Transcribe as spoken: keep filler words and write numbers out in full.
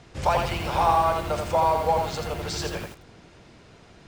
fighting hard in the far waters of the Pacific.